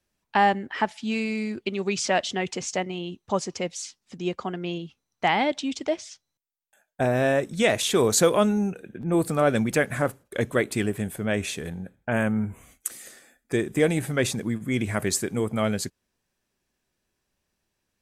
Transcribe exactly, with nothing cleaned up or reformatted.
Um, have you, in your research, noticed any positives for the economy there due to this? Uh, yeah, sure. So on Northern Ireland, we don't have a great deal of information. Um, the the only information that we really have is that Northern Ireland's